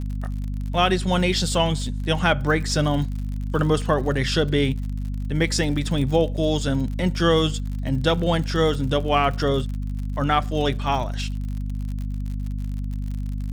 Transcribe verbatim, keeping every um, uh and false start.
A lot of these One Nation songs, they don't have breaks in them for the most part where they should be. The mixing between vocals and intros and double intros and double outros are not fully polished.